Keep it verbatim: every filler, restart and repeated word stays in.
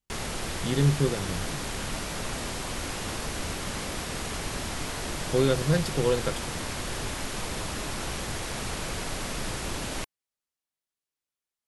이름 기억이 안 나. 거기 가서 사진 찍고 그러니까 좀.